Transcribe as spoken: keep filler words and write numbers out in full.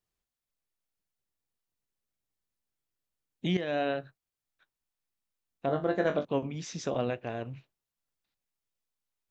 Iya, karena mereka dapat komisi soalnya kan.